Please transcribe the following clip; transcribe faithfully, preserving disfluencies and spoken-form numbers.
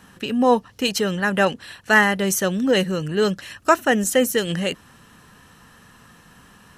vĩ mô, thị trường lao động và đời sống người hưởng lương, góp phần xây dựng hệ